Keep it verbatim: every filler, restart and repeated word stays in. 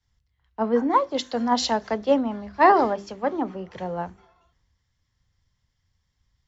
А вы знаете, что наша Академия Михайлова сегодня выиграла?